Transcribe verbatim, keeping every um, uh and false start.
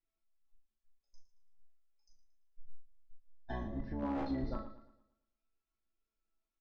And if you want to change the